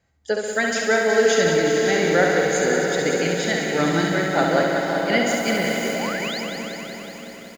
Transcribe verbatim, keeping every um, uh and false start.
The French Revolution used many references to the ancient Roman Republic in its imagery.